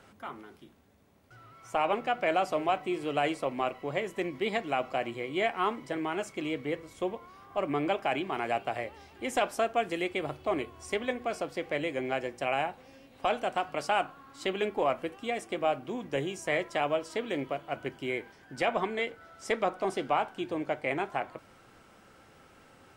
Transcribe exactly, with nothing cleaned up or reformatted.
कामना की। सावन का पहला सोमवार तीस जुलाई सोमवार को है। इस दिन बेहद लाभकारी है। यह आम जनमानस के लिए बेहद शुभ और मंगलकारी माना जाता है। इस अवसर पर जिले के भक्तों ने शिवलिंग पर सबसे पहले गंगा जल चढ़ाया, फल तथा प्रसाद शिवलिंग को अर्पित किया। इसके बाद दूध, दही, शहद, चावल शिवलिंग पर अर्पित किए। जब हमने शिव भक्तों से बात की तो उनका कहना था